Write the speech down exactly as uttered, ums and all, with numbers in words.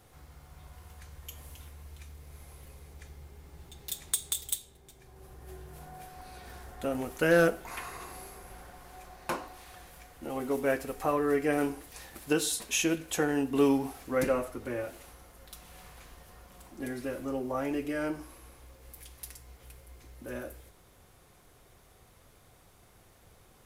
Done with that. Now we go back to the powder again. This should turn blue right off the bat. There's that little line again. That